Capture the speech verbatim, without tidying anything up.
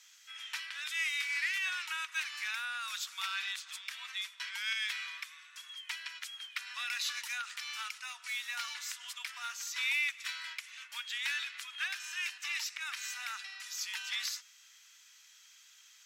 Ele iria navegar os mares do mundo inteiro para chegar a tal ilha ao sul do Pacífico, onde ele pudesse descansar e se distrair.